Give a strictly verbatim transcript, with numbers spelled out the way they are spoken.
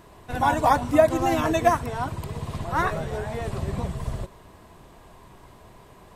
हमारे को हक दिया कि नहीं आने का?